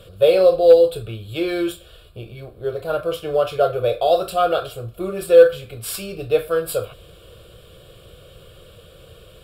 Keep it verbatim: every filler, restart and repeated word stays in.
available to be used. You, you, you're the kind of person who wants your dog to obey all the time, not just when food is there, because you can see the difference of